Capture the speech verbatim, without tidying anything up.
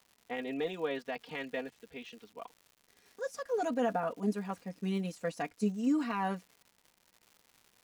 And in many ways, that can benefit the patient as well. Let's talk a little bit about Windsor Healthcare Communities for a sec. Do you have